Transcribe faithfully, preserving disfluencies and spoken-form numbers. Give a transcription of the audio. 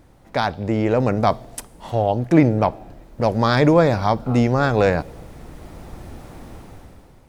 อากาศดีแล้วเหมือนแบบหอมกลิ่นแบบดอกไม้ด้วยครับดีมากเลยอ่ะ